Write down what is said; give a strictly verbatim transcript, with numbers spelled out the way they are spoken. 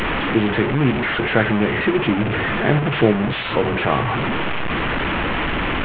It will take minutes for tracking the activity and performance of a car.